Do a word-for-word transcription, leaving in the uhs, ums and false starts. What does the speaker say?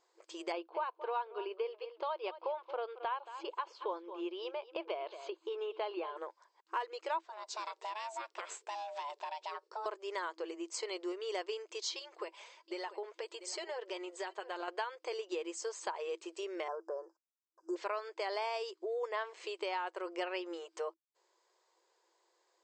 dai quattro angoli del Vittoria confrontarsi a suon di rime e versi in italiano. Al microfono c'era Teresa Castelvetere che ha coordinato l'edizione duemilaventicinque della competizione organizzata dalla Dante Alighieri Society di Melbourne. Di fronte a lei un anfiteatro gremito.